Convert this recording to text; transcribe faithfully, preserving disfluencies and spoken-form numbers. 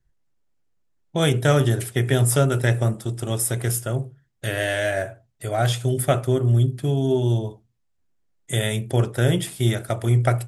Bom, então, Jennifer, fiquei pensando até quando tu trouxe essa questão. É, eu acho que um fator muito é, importante que acabou impactando